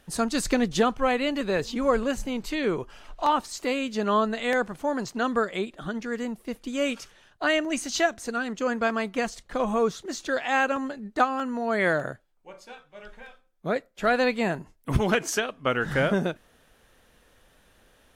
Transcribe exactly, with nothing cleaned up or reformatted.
So I'm just going to jump right into this. You are listening to Off Stage and On the Air, performance number eight hundred fifty-eight. I am Lisa Sheps, and I am joined by my guest co-host, Mister Adam Don Moyer. What's up, Buttercup? What? Try that again. What's up, Buttercup?